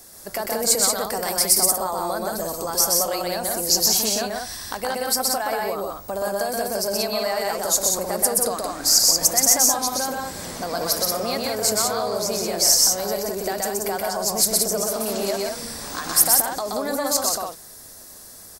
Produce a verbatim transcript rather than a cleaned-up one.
A cada tradicional que cada any s'instal·la a Palma, de la plaça de la Reina fins a Feixina, ha quedat posat per aigua, per dates d'artesania balear i d'altres comunitats autònomes, una extensa mostra de la gastronomia tradicional de les illes, a més d'activitats dedicades als més petits de la família, han estat algunes de les coses.